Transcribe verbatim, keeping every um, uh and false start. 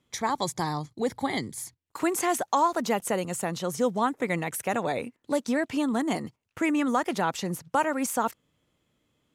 Travel style with Quince. Quince has all the jet-setting essentials you'll want for your next getaway, like European linen, premium luggage options, buttery soft...